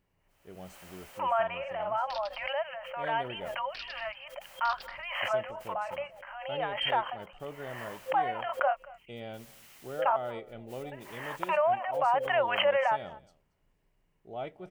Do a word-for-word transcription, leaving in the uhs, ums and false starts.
it wants to do a full family sound. And there we go. A simple clip sound. I'm going to take my program right here, and where I am loading the images, I'm also going to load my sounds. Like with